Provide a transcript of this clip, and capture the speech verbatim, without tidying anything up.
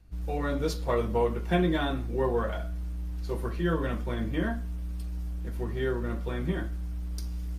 or in this part of the bow, depending on where we're at. So if we're here, we're going to play them here. If we're here, we're going to play them here.